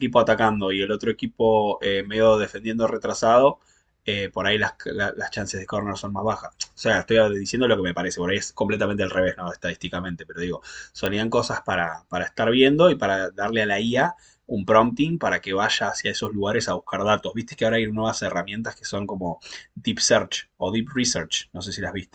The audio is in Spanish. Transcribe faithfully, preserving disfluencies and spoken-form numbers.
equipo atacando y el otro equipo eh, medio defendiendo retrasado, eh, por ahí las, la, las chances de corner son más bajas. O sea, estoy diciendo lo que me parece, por ahí es completamente al revés, ¿no? Estadísticamente, pero digo, sonían cosas para, para estar viendo y para darle a la I A un prompting para que vaya hacia esos lugares a buscar datos. Viste que ahora hay nuevas herramientas que son como Deep Search o Deep Research, no sé si las viste.